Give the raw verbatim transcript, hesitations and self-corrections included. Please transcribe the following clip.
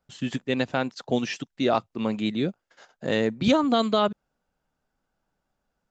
Yüzüklerin Efendisi konuştuk diye aklıma geliyor. Ee, bir yandan da abi